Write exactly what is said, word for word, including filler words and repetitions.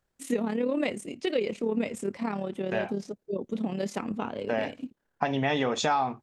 喜欢这个，我每次这个也是我每次看，我觉得就是有不同的想法的一个电影。它里面有像